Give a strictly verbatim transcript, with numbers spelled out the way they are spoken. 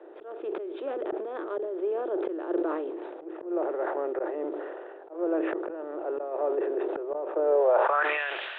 في تشجيع الأبناء على زيارة الأربعين. بسم الله الرحمن الرحيم. أولا شكرا على هذه الاستضافة، وثانيا